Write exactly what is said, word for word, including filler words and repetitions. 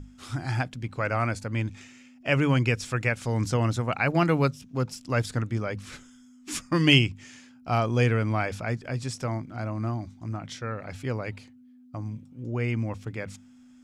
I have to be quite honest. I mean, everyone gets forgetful and so on and so forth. I wonder what's what's life's going to be like f- for me uh, later in life. I, I just don't, I don't know. I'm not sure. I feel like I'm way more forgetful.